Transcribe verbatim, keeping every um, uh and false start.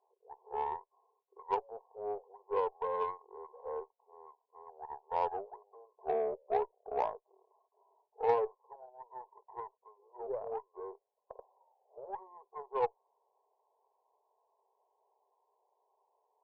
with her. And number four, we got married, and had kids. They would have not only been tall, but black. Alright, so we were just a testing you yeah. one day. Who do you think I'm